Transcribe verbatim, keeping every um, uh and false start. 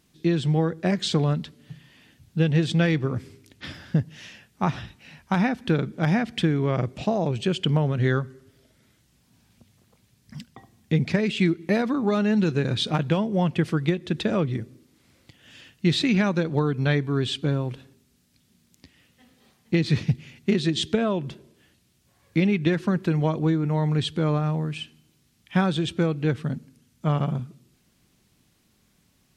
is more excellent than his neighbor. I, I have to, I have to uh, pause just a moment here. In case you ever run into this, I don't want to forget to tell you. You see how that word neighbor is spelled? Is, is it spelled any different than what we would normally spell ours? How is it spelled different? Uh,